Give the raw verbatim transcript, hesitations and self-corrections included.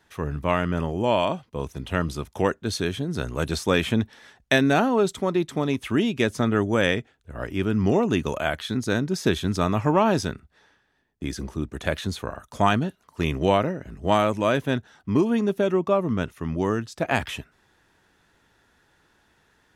for environmental law, both in terms of court decisions and legislation. And now, as twenty twenty-three gets underway, there are even more legal actions and decisions on the horizon. These include protections for our climate, clean water, and wildlife, and moving the federal government from words to action.